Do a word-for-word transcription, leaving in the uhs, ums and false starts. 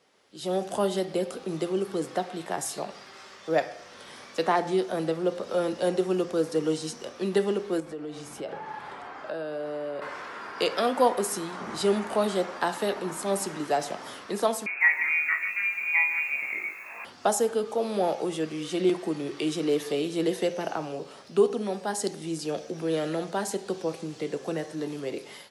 J'ai mon projet d'être une développeuse d'applications web, c'est-à-dire un développeur, un, un développeuse de logis, une développeuse de logiciels. Euh, et encore aussi, je me projette à faire une sensibilisation. Une sensibilisation. Parce que comme moi, aujourd'hui, je l'ai connu et je l'ai fait, je l'ai fait par amour. D'autres n'ont pas cette vision ou bien n'ont pas cette opportunité de connaître le numérique.